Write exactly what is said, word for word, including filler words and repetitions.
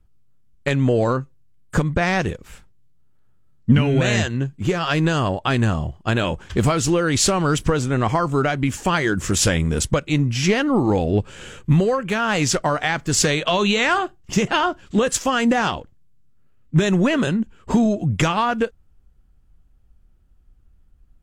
and more combative. No way. Men, yeah, I know, I know, I know. If I was Larry Summers, president of Harvard, I'd be fired for saying this. But in general, more guys are apt to say, oh, yeah? Yeah? Let's find out. Than women who God